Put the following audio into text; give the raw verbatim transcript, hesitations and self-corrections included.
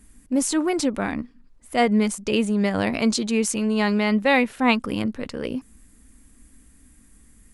"Mister Winterbourne," said Miss Daisy Miller, introducing the young man very frankly and prettily.